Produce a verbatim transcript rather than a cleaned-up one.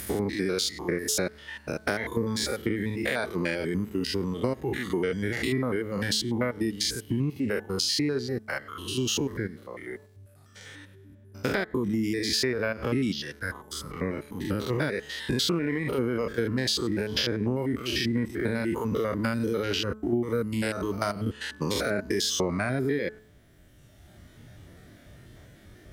Un'idea con Stati Uniti come il giorno dopo il governo iracheno aveva messo in guardia gli Stati Uniti da qualsiasi attacco sul suo territorio. L'attacco di ieri sera a Parigi, attacco naturale, nessun elemento aveva permesso di lanciare nuovi procedimenti penali contro Ahmad Rajapour Miradobab, nonostante sua madre